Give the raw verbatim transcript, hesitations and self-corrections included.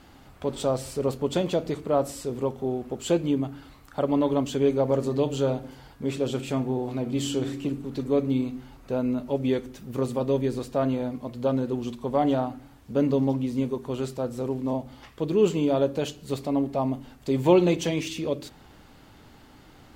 Podczas rozpoczęcia tych prac w roku poprzednim harmonogram przebiega bardzo dobrze. Myślę, że w ciągu najbliższych kilku tygodni ten obiekt w Rozwadowie zostanie oddany do użytkowania. Będą mogli z niego korzystać zarówno podróżni, ale też zostaną tam w tej wolnej części od